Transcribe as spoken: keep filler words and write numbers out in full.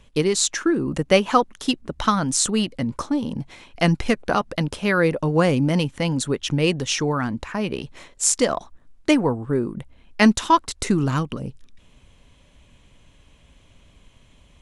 It is true that they helped keep the pond sweet and clean, and picked up and carried away many things which made the shore untidy. Still, they were rude, and talked too loudly.